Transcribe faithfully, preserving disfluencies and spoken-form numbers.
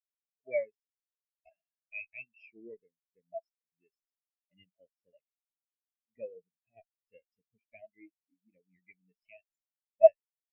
Whereas I, I'm sure there, there must exist an impulse to like go over the top, to, to push boundaries, you know, when you're given this chance. But